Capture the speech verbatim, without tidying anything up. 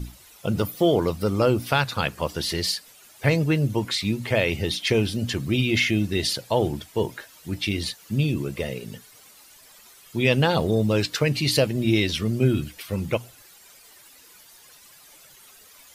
and the fall of the low-fat hypothesis, Penguin Books U K has chosen to reissue this old book, which is new again. We are now almost twenty-seven years removed from Doctor